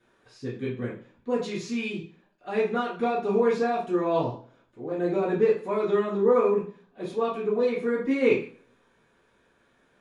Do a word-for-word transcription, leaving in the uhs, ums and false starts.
said Gudbrand. "But you see, I have not got the horse after all, for when I got a bit farther on the road, I swapped it away for a pig."